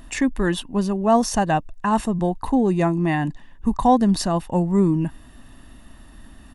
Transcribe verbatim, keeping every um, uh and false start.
troopers was a well-set-up, affable, cool young man who called himself Orun.